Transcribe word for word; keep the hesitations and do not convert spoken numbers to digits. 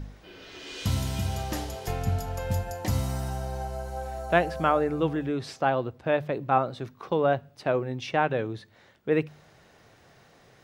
Thanks Marilyn, lovely loose style, the perfect balance of colour, tone and shadows. Really